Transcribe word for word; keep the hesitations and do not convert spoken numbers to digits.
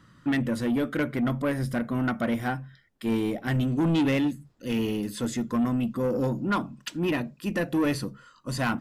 O sea, yo creo que no puedes estar con una pareja que a ningún nivel eh, socioeconómico o no, mira, quita tú eso. O sea,